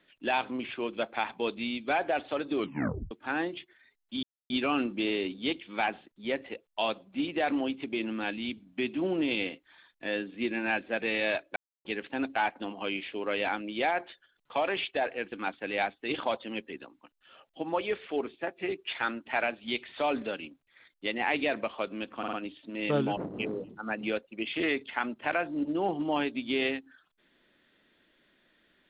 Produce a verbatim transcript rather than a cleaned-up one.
لغو میشد و پهپادی و در سال دو هزار و پنج ایران به یک وضعیت عادی در محیط بین‌المللی بدون زیر نظر گرفتن قطعنامه‌های شورای امنیت کارش در ارد مسئله هسته‌ای خاتمه پیدا می‌کنه. خب ما یه فرصت کمتر از یک سال داریم، یعنی اگر بخواد مکانیسم مافی عملیاتی بشه کمتر از نه ماه دیگه